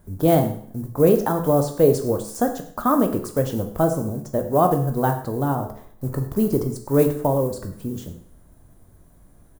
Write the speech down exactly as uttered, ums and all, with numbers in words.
Again, and the great outlaw's face wore such a comic expression of puzzlement that Robin Hood laughed aloud and completed his great follower's confusion.